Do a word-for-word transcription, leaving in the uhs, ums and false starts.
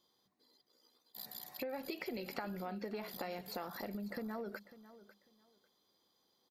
Rwy wedi cynnig danfon dyddiadau eto er mwyn cynnal y cwrs.